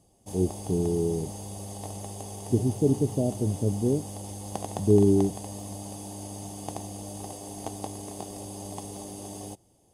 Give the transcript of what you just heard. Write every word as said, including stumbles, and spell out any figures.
Este, que justo ahorita estaba pensando de